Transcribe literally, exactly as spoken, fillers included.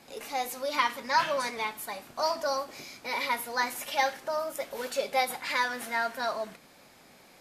because we have another one that's like older and it has less characters, which it doesn't have a Zelda or